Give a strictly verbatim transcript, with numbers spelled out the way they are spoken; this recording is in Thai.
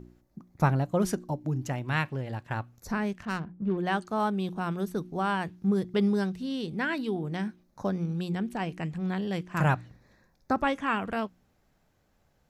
ฟังแล้วก็รู้สึกอบอุ่นใจมากเลยล่ะครับใช่ค่ะอยู่แล้วก็มีความรู้สึกว่าเป็นเมืองที่น่าอยู่นะคนมีน้ำใจกันทั้งนั้นเลยค่ะครับต่อไปค่ะเรา